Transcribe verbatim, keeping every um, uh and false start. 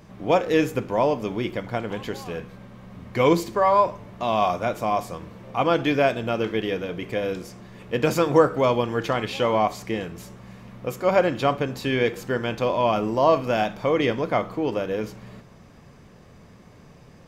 What is the Brawl of the Week? I'm kind of interested. Ghost Brawl? Oh, that's awesome. I'm going to do that in another video, though, because it doesn't work well when we're trying to show off skins. Let's go ahead and jump into experimental. Oh, I love that podium. Look how cool that is.